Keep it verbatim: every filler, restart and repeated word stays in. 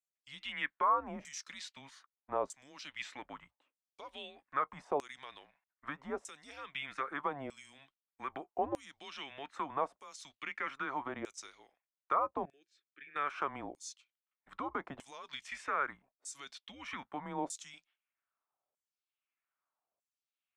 Jedine Pán Ježiš Kristus nás môže vyslobodiť. Pavol napísal Rimanom: Veď ja sa nehanbím za evanjelium, lebo ono je Božou mocou na spásu pre každého veriaceho. Táto moc prináša milosť. V dobe, keď vládli cisári, svet túžil po milosti